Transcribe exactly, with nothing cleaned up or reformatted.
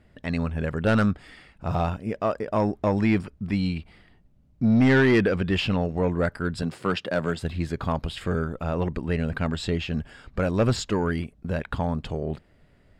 anyone had ever done them. Uh, I'll, I'll leave the myriad of additional world records and first evers that he's accomplished for uh, a little bit later in the conversation. But I love a story that Colin told